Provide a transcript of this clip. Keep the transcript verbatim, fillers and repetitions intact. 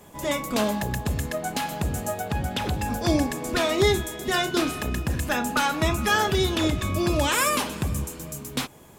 Second. Un pays de douce, fait pas même cabine. Wow!